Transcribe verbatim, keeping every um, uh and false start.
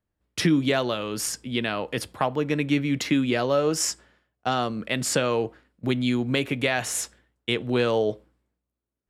two yellows, you know, it's probably going to give you two yellows. Um, and so when you make a guess, it will